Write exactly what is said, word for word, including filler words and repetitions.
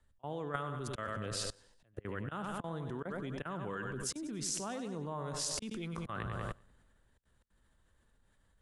All around was darkness, and they were not falling directly downward, but seemed to be sliding along a steep incline.